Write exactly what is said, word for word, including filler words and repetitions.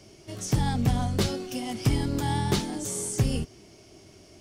Time I look at him, I